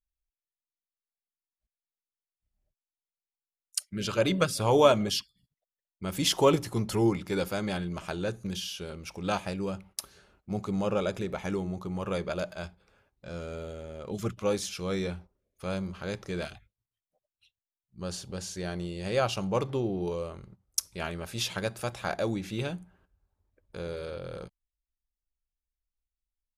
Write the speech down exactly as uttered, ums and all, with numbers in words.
مش غريب، بس هو مش مفيش كواليتي كنترول كده، فاهم؟ يعني المحلات مش مش كلها حلوة. ممكن مرة الأكل يبقى حلو وممكن مرة يبقى لأ. اوفر برايس شوية، فاهم؟ حاجات كده يعني. بس بس يعني هي عشان برضو آه، يعني مفيش حاجات فاتحة قوي فيها. آه،